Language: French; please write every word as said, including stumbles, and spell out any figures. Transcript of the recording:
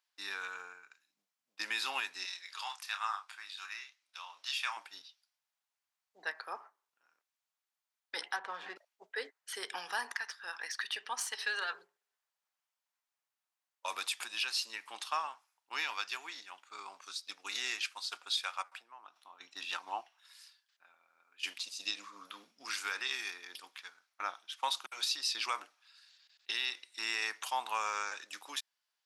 et euh, des maisons et des grands terrains un peu isolés dans différents pays. D'accord. Mais attends, je vais te couper. C'est en vingt-quatre heures. Est-ce que tu penses que c'est faisable? Oh bah tu peux déjà signer le contrat. Oui, on va dire oui. On peut, on peut se débrouiller. Je pense que ça peut se faire rapidement maintenant avec des virements. Euh, j'ai une petite idée d'où, d'où où je veux aller. Et donc euh, voilà, je pense que aussi c'est jouable. Et, et prendre, euh, du coup,